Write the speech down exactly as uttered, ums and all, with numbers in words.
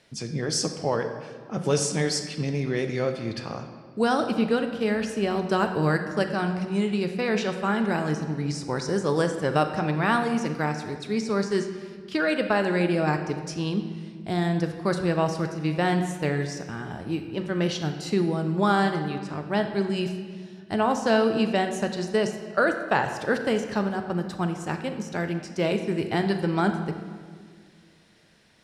and your support of Listeners Community Radio of Utah. Well, if you go to K R C L dot org, click on Community Affairs, you'll find rallies and resources, a list of upcoming rallies and grassroots resources curated by the Radioactive team. And of course, we have all sorts of events. There's uh, information on two one one and Utah rent relief, and also events such as this, Earth Fest. Earth Day is coming up on the twenty-second and starting today through the end of the month. The